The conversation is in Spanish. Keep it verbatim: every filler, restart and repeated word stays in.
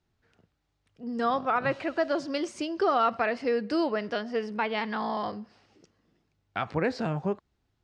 No, a ver, creo que dos mil cinco apareció YouTube, entonces vaya, no... Ah, por eso, a lo mejor